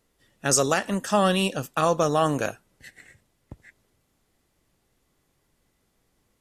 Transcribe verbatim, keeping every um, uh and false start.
as a Latin colony of Alba Longa.